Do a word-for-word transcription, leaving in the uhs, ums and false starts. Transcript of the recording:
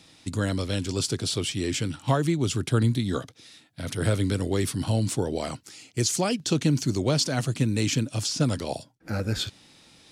the Graham Evangelistic Association, Harvey was returning to Europe after having been away from home for a while. His flight took him through the West African nation of Senegal. Uh, this